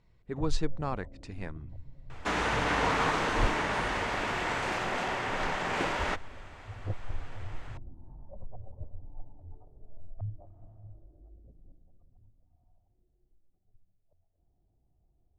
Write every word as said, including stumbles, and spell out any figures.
It was hypnotic to him.